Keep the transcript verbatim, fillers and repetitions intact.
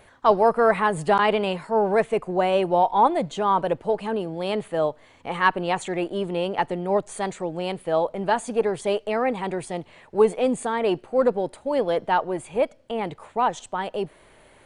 A worker has died in a horrific way while on the job at a Polk County landfill. It happened yesterday evening at the North Central landfill. Investigators say Aaron Henderson was inside a portable toilet that was hit and crushed by a